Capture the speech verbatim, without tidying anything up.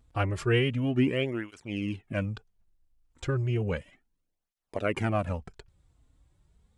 I'm afraid you will be angry with me and turn me away, but I cannot help it.